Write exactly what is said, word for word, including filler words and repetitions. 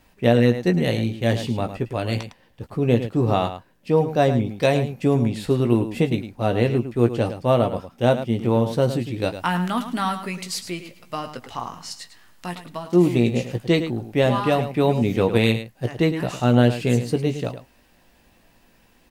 ပြန်လည်သင့်မြတ်ရေးရရှိမှာဖြစ်ပါတယ်တစ်ခုနဲ့တစ်ခုဟာကျွန်းကိုင်းမီကိုင်းကျွန်းမီဆိုသလိုဖြစ်နေပါတယ်လို့ပြောကြားသွားတာပါဒါပြင်ဒေါအောင်ဆန်းစုကြည်က I'm not now going to speak about the past but about သူအနေနဲ့အတိတ်ကိုပြန်ပြောင်းပြောမနေတော့ပဲအတိတ်ကအာဏာရှင်စနစ်ကြောင့်